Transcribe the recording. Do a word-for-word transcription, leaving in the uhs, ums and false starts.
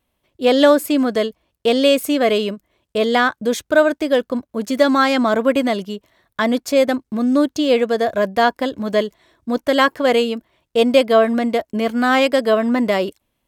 LOC മുതൽ LAC വരെയും എല്ലാ ദുഷ്പ്രവൃത്തികൾക്കും ഉചിതമായ മറുപടി നൽകി അനുച്ഛേദം മുന്നൂറ്റിഎഴുപത് റദ്ദാക്കൽ മുതൽ മുത്തലാഖ് വരെയും എന്റെ ഗവണ്മെന്റ് നിർണ്ണായക ഗവണ്മെന്റായി